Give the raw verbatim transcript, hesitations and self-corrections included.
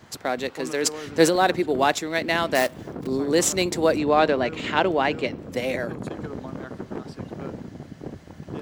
this project, because there's there's a lot of people watching right now that listening to what you are, they're like, how do I get there?